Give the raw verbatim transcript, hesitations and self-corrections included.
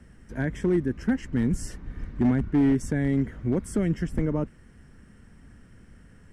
Actually, the trash bins, you might be saying, what's so interesting about